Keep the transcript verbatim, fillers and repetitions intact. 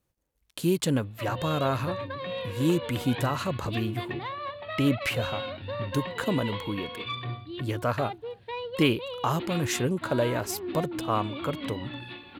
केचन व्यापाराः ये पिहिताः भवेयुः तेभ्यः दुःखमनुभूयते, यतः ते आपणशृङ्खलया स्पर्धां कर्तुं